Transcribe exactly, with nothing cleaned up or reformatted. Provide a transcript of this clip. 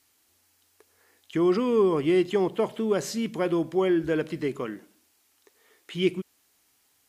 Qu'un jour, ils étions tortout assis près du poêle de la petite école. Puis écoutaient